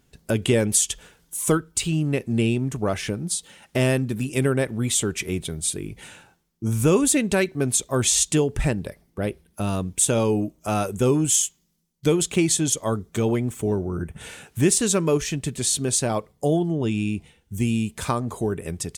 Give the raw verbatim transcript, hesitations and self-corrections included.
against thirteen named Russians and the Internet Research Agency. Those indictments are still pending, right? Um, so uh, those those cases are going forward. This is a motion to dismiss out only the Concord entity.